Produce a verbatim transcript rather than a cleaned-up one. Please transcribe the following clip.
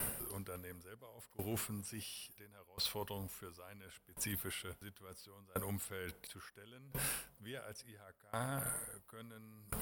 Unternehmen selber aufgerufen, sich den Herausforderungen für seine spezifische Situation, sein Umfeld zu stellen. Wir als I H K können